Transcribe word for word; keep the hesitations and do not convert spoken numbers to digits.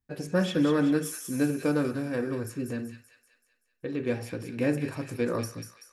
ما تسمعش ان هو الناس الناس بتوعنا بيروحوا يعملوا غسيل دم؟ ايه اللي بيحصل؟ الجهاز بيتحط فين اصلا؟